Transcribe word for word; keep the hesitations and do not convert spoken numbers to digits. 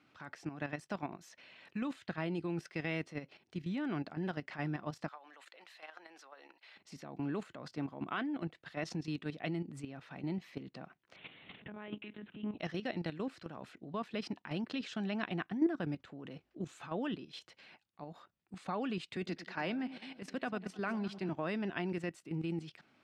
Praxen oder Restaurants. Luftreinigungsgeräte, die Viren und andere Keime aus der Raumluft entfernen sollen. Sie saugen Luft aus dem Raum an und pressen sie durch einen sehr feinen Filter. Dabei gilt es gegen Erreger in der Luft oder auf Oberflächen eigentlich schon länger eine andere Methode, U V-Licht. Auch U V-Licht tötet Keime, es wird aber bislang nicht in Räumen eingesetzt, in denen sich